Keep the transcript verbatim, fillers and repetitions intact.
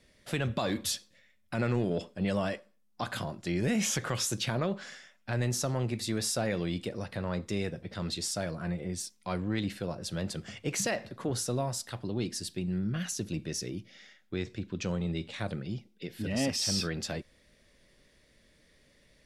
in a boat and an oar, and you're like, I can't do this across the channel. And then someone gives you a sail, or you get like an idea that becomes your sail. And it is, I really feel like there's momentum. Except, of course, the last couple of weeks has been massively busy with people joining the academy it for yes. the September intake.